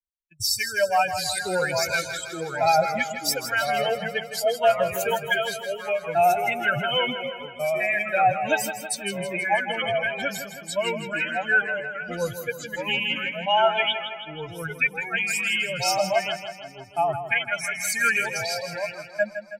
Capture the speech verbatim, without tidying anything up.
and serializing stories. Uh, you can sit around the old Nicola or Philco uh, in your home and uh, listen to the ongoing adventures of the Lone Ranger or Fitz McGee, Molly, or Dick Tracy, or some other uh, famous serials. And